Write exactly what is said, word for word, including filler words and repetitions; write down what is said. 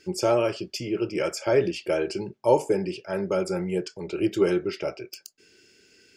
und zahlreiche Tiere, die als heilig galten, aufwendig einbalsamiert und rituell bestattet.